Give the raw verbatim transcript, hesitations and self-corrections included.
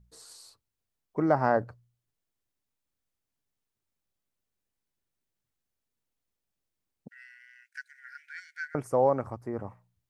كل حاجة. بيعمل صواني خطيرة.